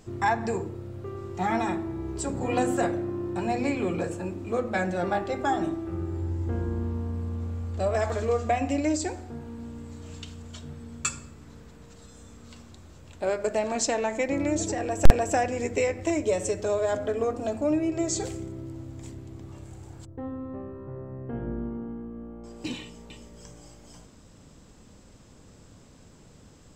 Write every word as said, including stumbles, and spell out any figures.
આદુ, ધાણા, સૂકું લસણ અને લીલું લસણ, લોટ બાંધવા માટે પાણી. તો હવે આપણે લોટ બાંધી લઈશું. હવે બધા મસાલા કરી લઈશું. મસાલા મસાલા સારી રીતે એડ થઈ ગયા છે, તો હવે આપણે લોટને કૂણવી લઈશું.